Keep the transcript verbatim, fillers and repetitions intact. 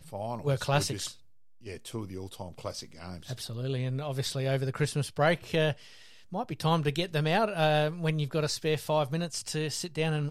finals were classics. Were just, yeah, two of the all-time classic games. Absolutely, and obviously over the Christmas break, uh, might be time to get them out uh, when you've got a spare five minutes to sit down and